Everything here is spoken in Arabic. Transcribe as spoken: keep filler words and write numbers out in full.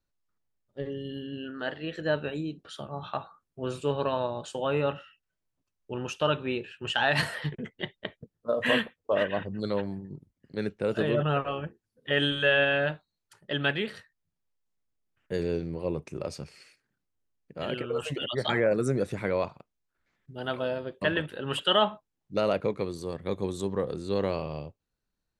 المريخ ده بعيد بصراحة، والزهرة صغير، والمشتري كبير، مش عارف. لا فكر بقى واحد منهم من الثلاثة يا دول. نهار أبيض. ال- المريخ. الم- غلط للأسف. آه كده لازم يبقى المشتري في صح؟ حاجة، لازم يبقى في حاجة واحدة. ما أنا ب- بتكلم في المشتري. لا لا، كوكب الزهرة، كوكب الزهرة الزهرة